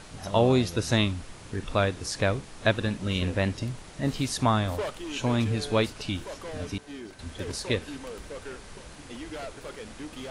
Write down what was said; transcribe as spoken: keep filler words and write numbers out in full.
"Always the same," replied the scout, evidently inventing, and he smiled, showing his white teeth as he into the skiff.